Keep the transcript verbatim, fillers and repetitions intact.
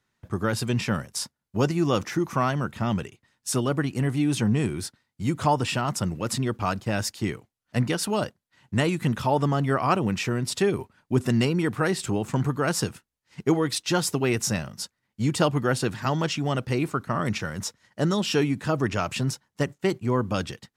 Progressive Insurance. Whether you love true crime or comedy, celebrity interviews or news, you call the shots on what's in your podcast queue. And guess what? Now you can call them on your auto insurance too with the Name Your Price tool from Progressive. It works just the way it sounds. You tell Progressive how much you want to pay for car insurance, and they'll show you coverage options that fit your budget.